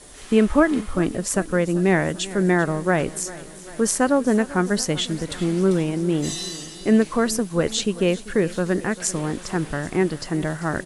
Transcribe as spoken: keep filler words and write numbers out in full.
The important point of separating marriage from marital rights was settled in a conversation between Louis and me, in the course of which he gave proof of an excellent temper and a tender heart.